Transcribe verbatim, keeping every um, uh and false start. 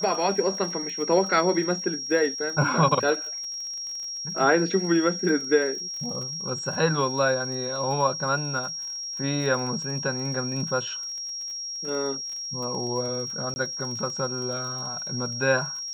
بعبعاطي اصلا، فمش متوقع هو بيمثل ازاي، فاهم؟ مش عارف، عايز اشوفه بيمثل ازاي. آه، بس حلو والله، يعني هو كمان في ممثلين تانيين جامدين فشخ. اه وعندك مسلسل آه، المداح.